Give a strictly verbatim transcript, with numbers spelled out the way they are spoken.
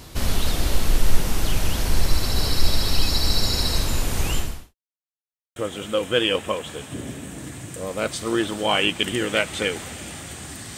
Because there's no video posted. Well, that's the reason why you could hear that too.